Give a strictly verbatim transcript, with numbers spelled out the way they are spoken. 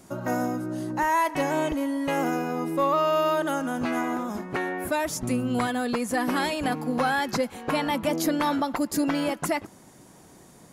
I don't need love, oh no no no. First thing wanauliza haina kuwaje, can I get your number nkutumie text?